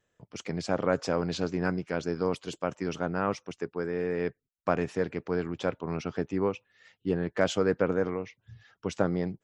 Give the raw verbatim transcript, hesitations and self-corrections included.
pues que en esa racha o en esas dinámicas de dos, tres partidos ganados, pues te puede parecer que puedes luchar por unos objetivos y en el caso de perderlos, pues también